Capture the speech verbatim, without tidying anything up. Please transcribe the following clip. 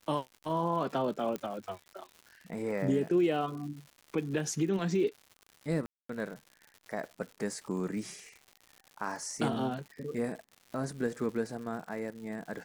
Oh oh, tahu tahu tahu tahu tahu. Dia Iya. tuh yang pedas gitu nggak sih? Iya bener. Kayak pedas, gurih, asin. Uh, uh, Ya, oh, sebelas dua belas sama ayamnya. Aduh,